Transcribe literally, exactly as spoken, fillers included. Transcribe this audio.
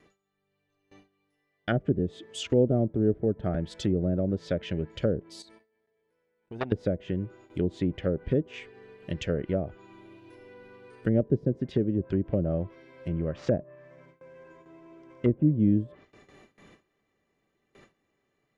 After this, scroll down three or four times till you land on the section with turrets. Within the section, you'll see turret pitch and turret yaw. Bring up the sensitivity to three point oh and you are set. If you use